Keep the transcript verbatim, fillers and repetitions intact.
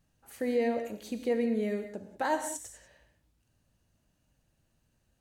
for you and keep giving you the best